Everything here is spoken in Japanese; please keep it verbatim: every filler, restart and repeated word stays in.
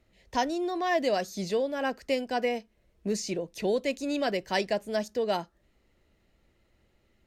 他人の前では非常な楽天家で、むしろ強敵にまで快活な人が、